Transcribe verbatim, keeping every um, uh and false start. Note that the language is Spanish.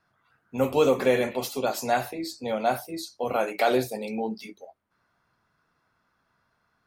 No puedo creer en posturas nazis, neonazis o radicales de ningún tipo.